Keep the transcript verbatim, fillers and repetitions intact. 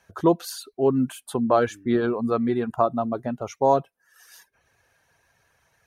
Clubs und zum Beispiel unser Medienpartner Magenta Sport.